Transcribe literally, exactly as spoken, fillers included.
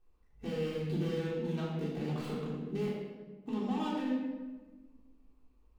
えー、儀礼になっていた約束で、このマール